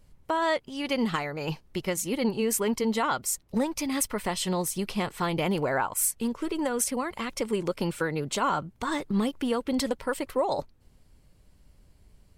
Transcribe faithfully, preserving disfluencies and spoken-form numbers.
But you didn't hire me because you didn't use LinkedIn Jobs. LinkedIn has professionals you can't find anywhere else, including those who aren't actively looking for a new job, but might be open to the perfect role.